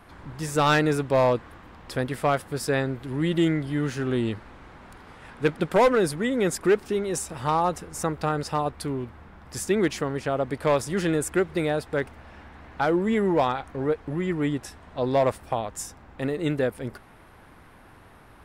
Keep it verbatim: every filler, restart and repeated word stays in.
design is about twenty-five percent, reading usually. The, the problem is reading and scripting is hard, sometimes hard to distinguish from each other, because usually in the scripting aspect I re-read a lot of parts and in in-depth.